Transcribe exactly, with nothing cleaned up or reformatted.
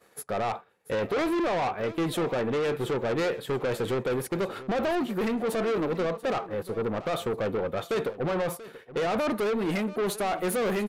ですから、えー、とりあえず今は、えー、掲示紹介で、レイアウト紹介で紹介した状態ですけど、また大きく変更されるようなことがあったら、えー、そこでまた紹介動画出したいと思います。えー、アダルト M に変更した、餌を変